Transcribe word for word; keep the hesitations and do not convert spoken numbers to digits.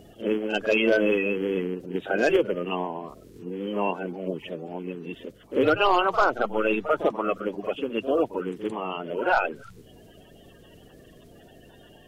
una caída de, de, de salario, pero no no es mucho, como bien dice. Pero no, no pasa por ahí, pasa por la preocupación de todos por el tema laboral.